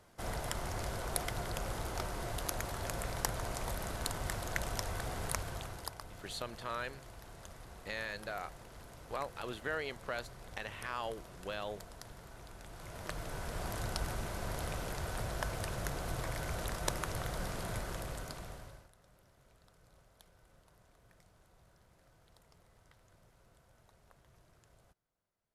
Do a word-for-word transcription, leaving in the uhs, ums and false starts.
For some time, and uh, well, I was very impressed at how well